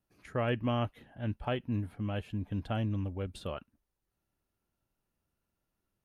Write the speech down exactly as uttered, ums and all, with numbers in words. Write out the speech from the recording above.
trademark and patent information contained on the website.